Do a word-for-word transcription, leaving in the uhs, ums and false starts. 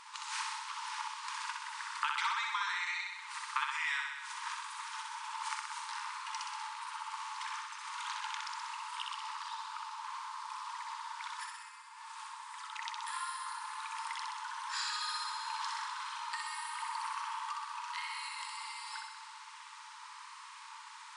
I'm coming, my lady. I'm here.